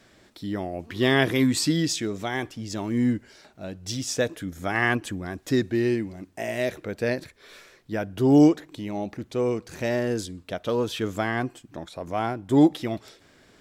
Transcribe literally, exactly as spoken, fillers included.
qui ont bien réussi. Sur vingt, ils ont eu euh, dix-sept ou vingt, ou un T B, ou un R peut-être. Il y a d'autres qui ont plutôt treize ou quatorze sur vingt, donc ça va. D'autres qui ont